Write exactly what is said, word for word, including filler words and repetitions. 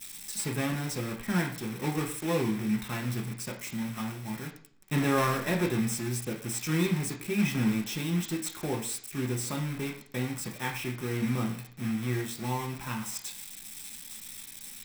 Savannas are apparently overflowed in times of exceptional high water, and there are evidences that the stream has occasionally changed its course through the sun-baked banks of ashy-gray mud in years long past.